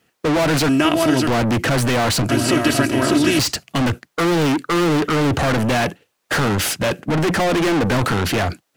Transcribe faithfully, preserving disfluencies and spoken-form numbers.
The waters are not waters full of blood because they are something so different, or at least on the early, early, early part of that curve. That, what do they call it again? The bell curve, yeah.